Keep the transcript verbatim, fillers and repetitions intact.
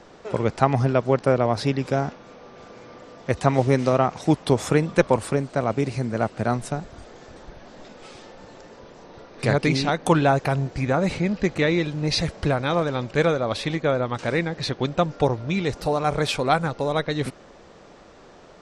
porque estamos en la puerta de la Basílica. Estamos viendo ahora justo frente por frente a la Virgen de la Esperanza. Fíjate, aquí... Isaac, con la cantidad de gente que hay en esa explanada delantera de la Basílica de la Macarena, que se cuentan por miles, toda la Resolana, toda la calle...